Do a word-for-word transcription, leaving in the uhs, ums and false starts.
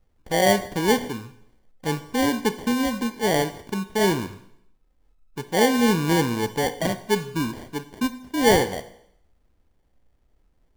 paused to listen, and heard the king of the ants complaining. If only men with their acid beasts would keep clear of it.